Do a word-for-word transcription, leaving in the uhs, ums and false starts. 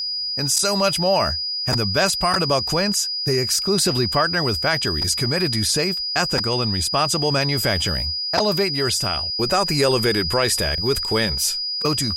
and so much more. And the best part about Quince, they exclusively partner with factories committed to safe, ethical, and responsible manufacturing. Elevate your style without the elevated price tag with Quince. Go to